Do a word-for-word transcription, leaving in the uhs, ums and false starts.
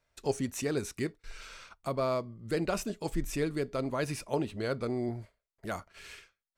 Offizielles gibt. Aber wenn das nicht offiziell wird, dann weiß ich es auch nicht mehr. Dann, ja,